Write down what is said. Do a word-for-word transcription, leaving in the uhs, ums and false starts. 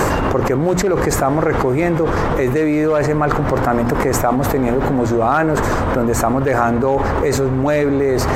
porque mucho de lo que estamos recogiendo es debido a ese mal comportamiento que estamos teniendo como ciudadanos, donde estamos dejando esos muebles,